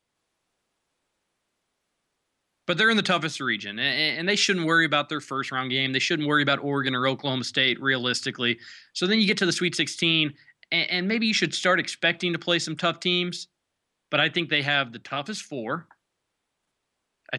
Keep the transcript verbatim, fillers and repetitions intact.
But they're in the toughest region, and they shouldn't worry about their first round game. They shouldn't worry about Oregon or Oklahoma State realistically. So then you get to the Sweet sixteen, and maybe you should start expecting to play some tough teams. But I think they have the toughest four. I